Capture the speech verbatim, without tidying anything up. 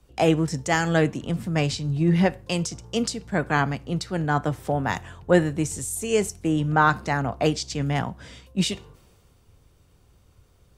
able to download the information you have entered into Programmer into another format, whether this is C S V, Markdown, or H T M L. You should